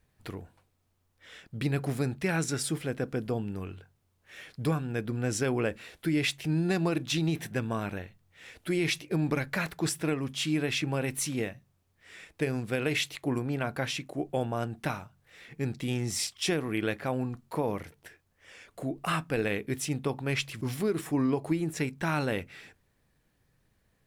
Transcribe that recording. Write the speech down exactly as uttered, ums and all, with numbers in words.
Binecuvântează suflete pe Domnul. Doamne Dumnezeule, Tu ești nemărginit de mare, Tu ești îmbrăcat cu strălucire și măreție. Te învelești cu lumina ca și cu o manta, întinzi cerurile ca un cort. Cu apele îți întocmești vârful locuinței Tale,